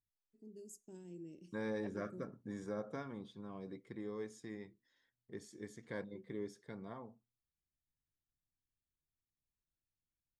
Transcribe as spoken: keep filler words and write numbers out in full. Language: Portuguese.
com Deus Pai, né? É, Foi com... exata, exatamente. Não, ele criou esse, esse, esse carinha criou esse canal.